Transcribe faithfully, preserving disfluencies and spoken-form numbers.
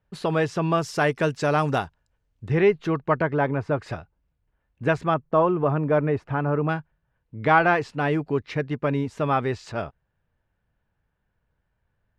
समयसम्म साइकल चलाउँदा धेरै चोटपटक लाग्न सक्छ, जसमा तौल वहन गर्ने स्थानहरूमा गाडा स्नायुको क्षति पनि समावेश छ।